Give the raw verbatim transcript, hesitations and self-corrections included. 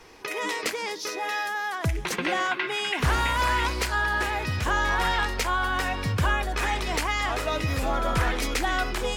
Condition, love me hard, hard, hard, hard, harder than you have. I love you harder than you love me.